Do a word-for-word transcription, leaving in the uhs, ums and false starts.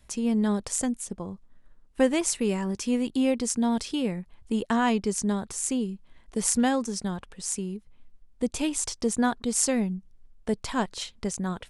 and not sensible. For this reality the ear does not hear, the eye does not see, the smell does not perceive, the taste does not discern, the touch does not